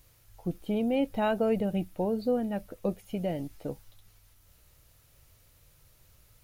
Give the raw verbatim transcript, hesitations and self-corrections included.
Kutime tagoj de ripozo en la okcidento.